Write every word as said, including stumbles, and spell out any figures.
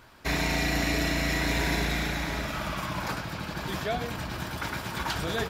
Включаю. Залять.